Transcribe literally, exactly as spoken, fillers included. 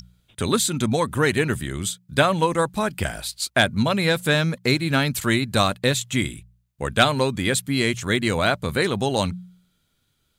To listen to more great interviews, download our podcasts at money f m eight nine three dot s g or download the S B H radio app available on